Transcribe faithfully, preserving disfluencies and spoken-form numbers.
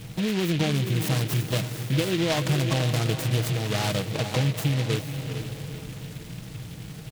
I mean, he wasn't going into the sciences, but they were all kind of going down the traditional route of, of going to university.